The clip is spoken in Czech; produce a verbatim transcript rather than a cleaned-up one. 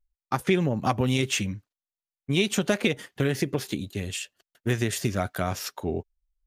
a filmom, alebo niečím. Niečo také, ktoré si proste ideš, vezieš si zákazku,